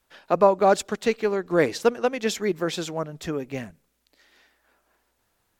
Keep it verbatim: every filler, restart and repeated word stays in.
about God's particular grace. Let me, let me just read verses one and two again.